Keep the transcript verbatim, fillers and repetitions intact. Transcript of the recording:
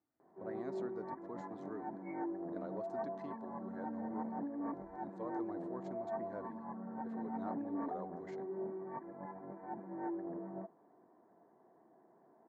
But I answered that to push was rude, and I left it to people who had no room, and thought that my fortune must be heavy if it would not move without pushing.